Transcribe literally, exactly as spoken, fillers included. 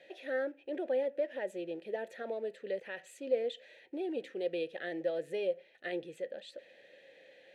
هم این رو باید بپذیریم که در تمام طول تحصیلش نمیتونه به یک اندازه انگیزه داشته.